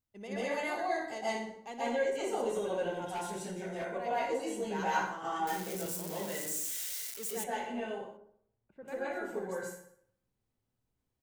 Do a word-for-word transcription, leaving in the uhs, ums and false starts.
It may, it may or may not work, and, and, and, and there is always a little bit of imposter syndrome there, but what I always lean back on in those moments is that, you know, for better or for worse,